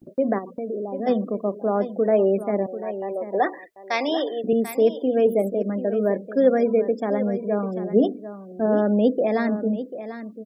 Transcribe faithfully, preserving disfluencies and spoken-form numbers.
Back side ఇలాగా ఇంకొక cloth కూడా వేసారు లోపల. కానీ ఇది సేఫ్టీ వైజ్ అంటే ఏమంటారు వర్క్ వైజ్ అయితే చాలా నీట్ గా ఉంది. మీకు ఎలా అనిపి మీకు ఎలా అనిపి